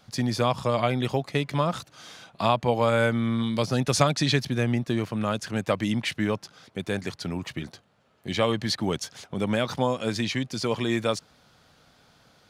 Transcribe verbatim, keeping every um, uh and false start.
seine Sachen eigentlich okay gemacht. Aber ähm, was noch interessant war, ist jetzt bei dem Interview vom Neizig, man hat auch bei ihm gespürt, man hat endlich zu Null gespielt. Das ist auch etwas Gutes. Und da merkt man, es ist heute so ein bisschen das